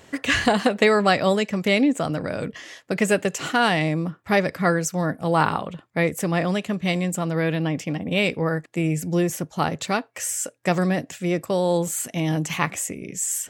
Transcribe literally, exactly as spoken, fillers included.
They were my only companions on the road because at the time, private cars weren't allowed, right? So my only companions on the road in nineteen ninety-eight were these blue supply trucks, government vehicles, and taxis.